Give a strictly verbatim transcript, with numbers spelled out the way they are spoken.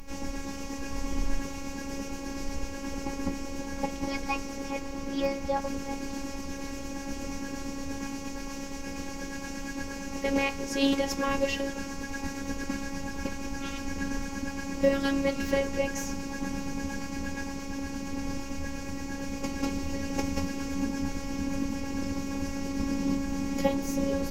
Bemerken Sie das Magische. Höre mit Feldwechsel. Grenzenlos.